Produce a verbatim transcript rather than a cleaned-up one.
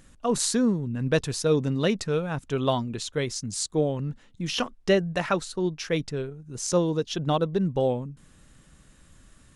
Oh, soon, and better so than later, after long disgrace and scorn, you shot dead the household traitor, the soul that should not have been born.